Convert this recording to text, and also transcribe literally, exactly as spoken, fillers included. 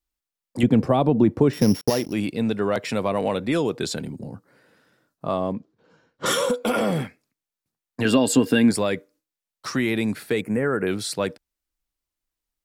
you can probably push him slightly in the direction of, I don't want to deal with this anymore. Um, there's also things like creating fake narratives, like